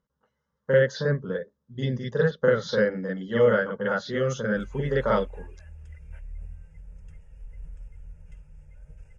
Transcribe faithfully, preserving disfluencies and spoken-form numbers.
Per exemple, vint-i-tres per cent de millora en operacions en el full de càlcul.